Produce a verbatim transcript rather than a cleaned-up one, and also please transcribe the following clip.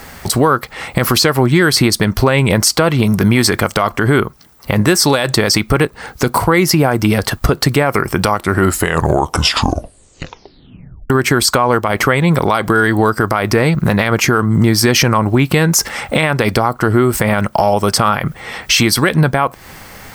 work, and for several years he has been playing and studying the music of Doctor Who. And this led to, as he put it, the crazy idea to put together the Doctor Who Fan Orchestra. Literature scholar by training, a library worker by day, an amateur musician on weekends, and a Doctor Who fan all the time. She has written about